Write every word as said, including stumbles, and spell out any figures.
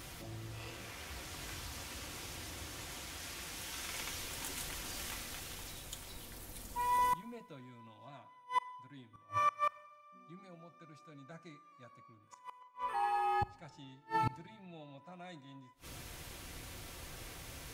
夢というのは、ドリームは夢を持っている人にだけやってくるんですよ。しかしドリームを持たない現実